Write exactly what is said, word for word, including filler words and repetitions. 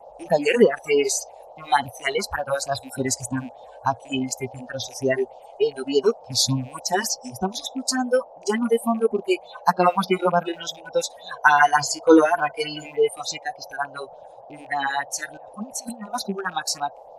un taller de artes marciales para todas las mujeres que están aquí en este centro social en Oviedo, que son muchas, y estamos escuchando, ya no de fondo porque acabamos de robarle unos minutos a la psicóloga Raquel de Fonseca, que está dando una charla, una charla nada más como una máxima